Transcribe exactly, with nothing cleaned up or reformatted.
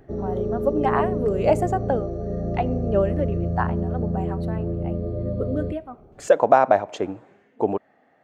mà để mà vấp ngã với ét ét Sutter, anh nhớ đến thời điểm hiện tại nó là một bài học cho anh, anh vững bước tiếp không? Sẽ có ba bài học chính của một